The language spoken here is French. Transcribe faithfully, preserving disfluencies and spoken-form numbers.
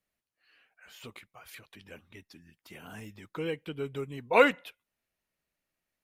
Elle s'occupa surtout d'enquête de terrain et de collecte de données brutes.